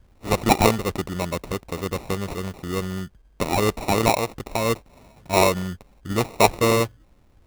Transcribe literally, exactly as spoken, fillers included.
oder viele andere durcheinander trifft. Also der Film ist irgendwie in alle Teile aufgeteilt. Ähm, die Luftwaffe